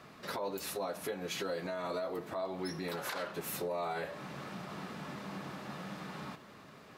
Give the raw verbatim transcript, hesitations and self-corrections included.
call this fly finished right now, that would probably be an effective fly.